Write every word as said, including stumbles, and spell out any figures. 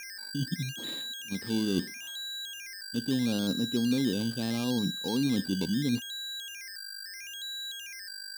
Mà thôi được. Nói chung là nói chung nếu vậy không sao đâu. Ủa nhưng mà chị bẩm trong